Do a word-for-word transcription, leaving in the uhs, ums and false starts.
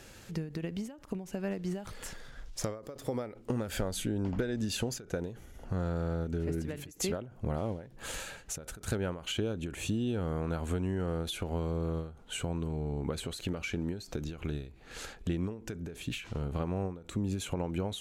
de, de la Bizarte. Comment ça va la Bizarte ? Ça va pas trop mal. On a fait un, une belle édition cette année euh, de, festival du festival. Voilà, ouais. Ça a très très bien marché à Diolfi. Euh, on est revenu euh, sur euh, sur nos bah, sur ce qui marchait le mieux, c'est-à-dire les les non têtes d'affiche. Euh, vraiment, on a tout misé sur l'ambiance.